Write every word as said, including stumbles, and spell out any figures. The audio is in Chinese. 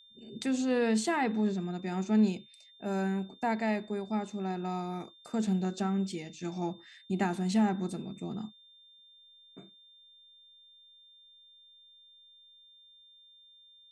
就是下一步是什么呢？比方说你，嗯、大概规划出来了课程的章节之后，你打算下一步怎么做呢？